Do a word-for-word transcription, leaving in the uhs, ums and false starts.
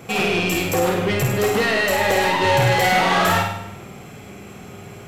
गोविंद जय जय।